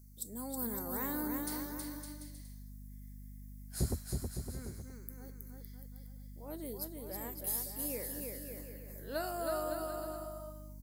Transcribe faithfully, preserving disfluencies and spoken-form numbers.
There's no one around. What is back here? Hello?